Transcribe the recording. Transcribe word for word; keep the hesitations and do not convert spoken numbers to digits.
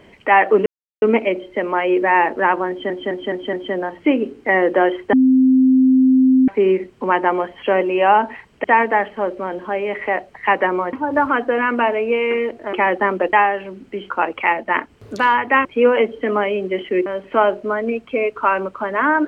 در علوم اجتماعی و روانشناسی داشتم. اومدم استرالیا در در سازمان‌های خدمات. حالا حاضرم برای کردن به در بیش کار کردن و در تیو اجتماعی اینجا شروع سازمانی که کار میکنم